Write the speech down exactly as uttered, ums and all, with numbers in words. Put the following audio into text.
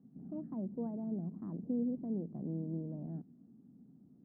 ให้ใครช่วยได้ไหมถามพี่ที่สนิทแต่มีมีไหมอ่ะ